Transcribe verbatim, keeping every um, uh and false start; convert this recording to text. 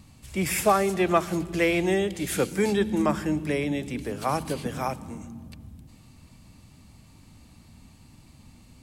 Die Feinde machen Pläne, die Verbündeten machen Pläne, die Berater beraten.